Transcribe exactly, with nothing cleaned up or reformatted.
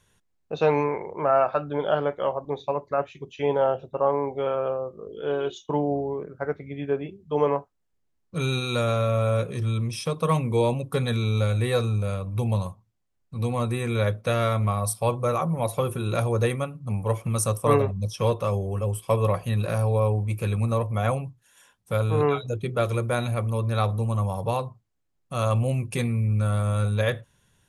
مثلا مع حد من اهلك او حد من اصحابك تلعبش كوتشينه، شطرنج، آه، آه، سكرو، الحاجات الجديده دي، دومينو. ال ال- مش شطرنج، هو ممكن ال- اللي هي الضمنة. الضمنة دي اللي لعبتها مع أصحابي، بلعبها مع أصحابي في القهوة دايما لما بروح مثلا أتفرج على امم. الماتشات، أو لو أصحابي رايحين القهوة وبيكلموني أروح معاهم. امم. فالقعدة بتبقى أغلبها إن إحنا بنقعد نلعب ضمنة مع بعض. آه ممكن آه لعبت